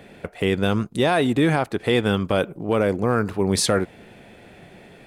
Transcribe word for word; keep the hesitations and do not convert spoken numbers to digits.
pay them. Yeah, you do have to pay them. But what I learned when we started